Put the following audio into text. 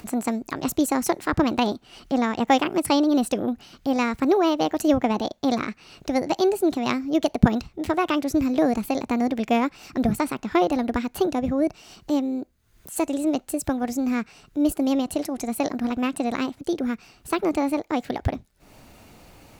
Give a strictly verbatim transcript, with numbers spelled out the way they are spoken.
sådan som, om jeg spiser sundt fra på mandag, eller jeg går i gang med træning i næste uge, eller fra nu af vil jeg gå til yoga hver dag, eller du ved, hvad end det sådan kan være, you get the point. For hver gang du sådan har lovet dig selv, at der er noget, du vil gøre, om du har så sagt det højt, eller om du bare har tænkt op i hovedet, øhm, så er det ligesom et tidspunkt, hvor du sådan har mistet mere og mere tiltro til dig selv, om du har lagt mærke til det eller ej, fordi du har sagt noget til dig selv, og ikke fulgt op på det.